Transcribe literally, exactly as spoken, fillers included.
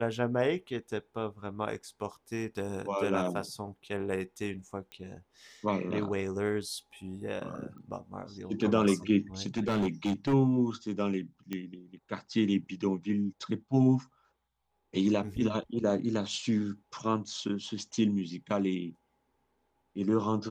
la Jamaïque était pas vraiment exportée de, de la Voilà, façon qu'elle a été une fois que les voilà. Wailers puis euh, Ouais. Bob Marley ont C'était dans les commencé. ghettos, Ouais. c'était dans les ghettos, c'était dans les, les, les- les quartiers, les bidonvilles très pauvres. Et il a, il Mhm. a, il a, il a su prendre ce, ce style musical et, et le rendre